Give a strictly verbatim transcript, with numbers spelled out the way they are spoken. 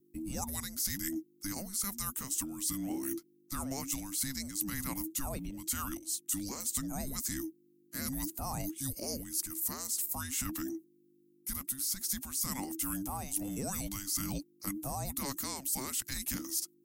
Award-winning seating. They always have their customers in mind. Their modular seating is made out of durable materials to last and grow with you. And with Burrow, you always get fast, free shipping. Get up to sixty percent off during Burrow's Memorial Day sale at burrow dot com slash A cast.